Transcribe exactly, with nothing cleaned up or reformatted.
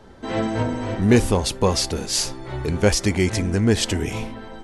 Mythos Busters, investigating the mystery.